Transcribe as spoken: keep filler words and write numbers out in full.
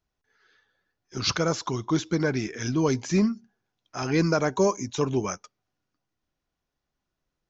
Euskarazko ekoizpenari heldu aitzin, agendarako hitzordu bat.